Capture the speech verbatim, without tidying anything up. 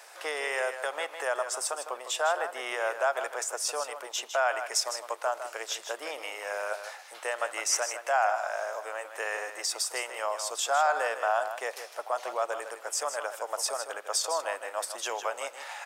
che permette all'amministrazione provinciale di dare le prestazioni principali che sono importanti per i cittadini in tema di sanità, ovviamente di sostegno sociale, ma anche per quanto riguarda l'educazione e la formazione delle persone, dei nostri giovani,